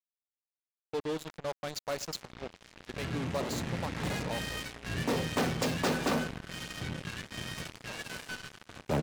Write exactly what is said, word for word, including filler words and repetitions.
For those who cannot find spices from home, they make do with what the supermarket has offered.